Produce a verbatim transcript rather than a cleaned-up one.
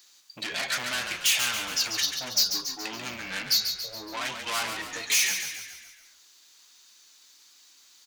The achromatic channel is responsible for luminance or white line detection.